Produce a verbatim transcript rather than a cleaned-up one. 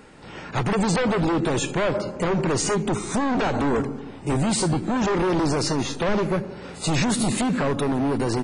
A previsão do direito ao esporte é um preceito fundador, em vista de cuja realização histórica se justifica a autonomia das entidades.